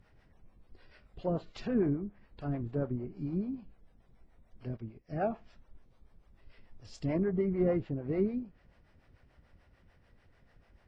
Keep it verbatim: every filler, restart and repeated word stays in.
plus two times W E, W F, the standard deviation of E,